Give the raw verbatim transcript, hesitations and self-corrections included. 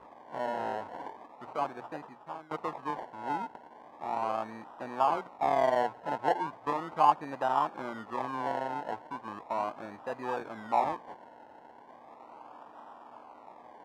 uh, decided essentially to come with us this week um, in light of kind of what we've been talking about in January, excuse me, uh, in February and March.